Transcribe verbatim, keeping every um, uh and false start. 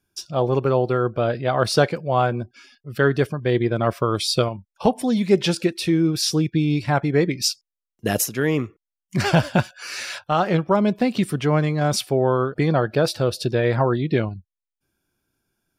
a little bit older, but yeah, our second one, very different baby than our first. So hopefully you get just get two sleepy, happy babies. That's the dream. uh, and Raman, thank you for joining us, for being our guest host today. How are you doing?